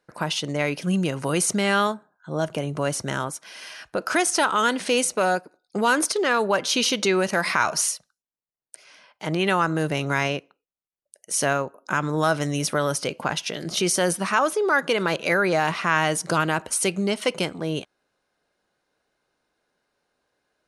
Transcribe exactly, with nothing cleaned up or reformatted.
question there. You can leave me a voicemail. I love getting voicemails. But Krista on Facebook wants to know what she should do with her house. And you know I'm moving, right? So I'm loving these real estate questions. She says, the housing market in my area has gone up significantly.